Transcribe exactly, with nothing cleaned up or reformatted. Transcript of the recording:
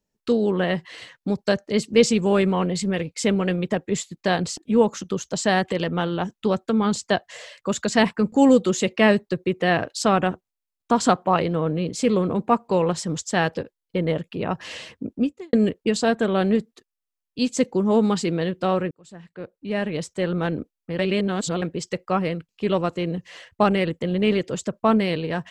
tuulee, mutta vesivoima on esimerkiksi semmoinen, mitä pystytään juoksutusta säätelemällä tuottamaan sitä, koska sähkön kulutus ja käyttö pitää saada tasapainoon, niin silloin on pakko olla semmoista säätöenergiaa. Miten, jos ajatellaan nyt, itse kun hommasimme nyt aurinkosähköjärjestelmän, meillä Lennosallen pilkku kaksi kilowatin paneelit, eli neljätoista paneelia,